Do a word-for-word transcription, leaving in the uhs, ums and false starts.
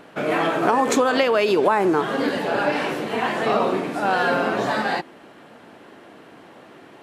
然后除了肋尾以外呢？呃。